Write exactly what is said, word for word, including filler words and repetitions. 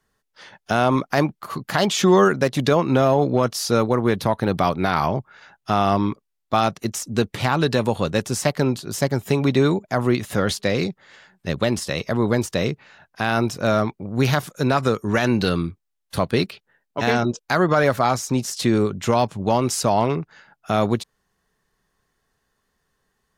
Um, I'm c- kind sure that you don't know what's uh, what we're talking about now, um, but it's the Perle der Woche. That's the second second thing we do every Thursday, no, Wednesday, every Wednesday, and um, we have another random topic, okay. And everybody of us needs to drop one song, uh, which